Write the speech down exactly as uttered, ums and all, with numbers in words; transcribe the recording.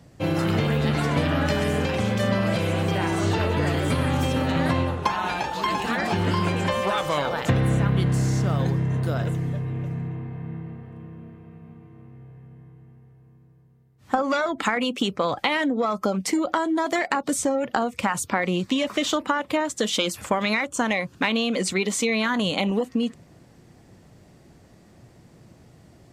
Bravo. It sounded so good. Hello, party people, and welcome to another episode of Cast Party, the official podcast of Shays Performing Arts Center. My name is Rita Sirianni, and with me